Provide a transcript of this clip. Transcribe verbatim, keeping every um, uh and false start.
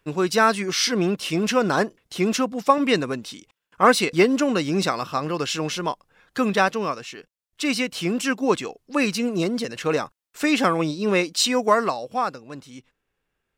会加剧市民停车难、停车不方便的问题，而且严重地影响了杭州的市容市貌。更加重要的是，这些停滞过久、未经年检的车辆非常容易因为汽油管老化等问题